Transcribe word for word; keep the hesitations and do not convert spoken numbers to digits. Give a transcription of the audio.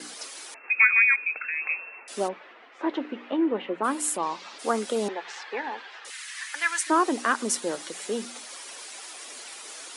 Well, such of the English as I saw weren't gay enough spirits, and there was not an atmosphere of deceit.